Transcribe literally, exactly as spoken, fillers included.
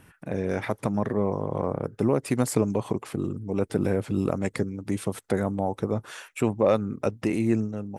آه، حتى مرة دلوقتي مثلا بخرج في المولات اللي هي في الأماكن النظيفة في التجمع وكده. شوف بقى إن قد إيه إن